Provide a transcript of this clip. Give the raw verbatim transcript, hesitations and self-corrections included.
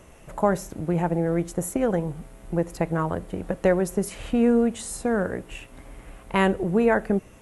Of course, we haven't even reached the ceiling with technology, but there was this huge surge, and we are